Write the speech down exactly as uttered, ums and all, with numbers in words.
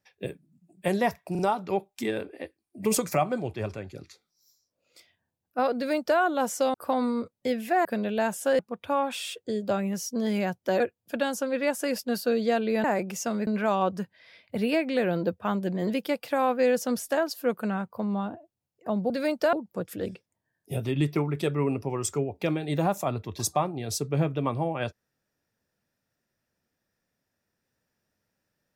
en lättnad och de såg fram emot det helt enkelt. Ja, det var inte alla som kom iväg kunde läsa i reportage i Dagens Nyheter. För den som vill resa just nu så gäller ju en väg som en rad regler under pandemin. Vilka krav är det som ställs för att kunna komma ombord? Det var inte ombord på ett flyg. Ja, det är lite olika beroende på var du ska åka. Men i det här fallet då till Spanien så behövde man ha ett